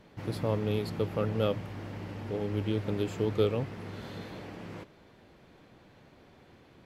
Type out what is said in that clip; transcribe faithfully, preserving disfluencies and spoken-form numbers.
के सामने ही इसका फ्रंट में आपको वीडियो के अंदर शो कर रहा हूँ।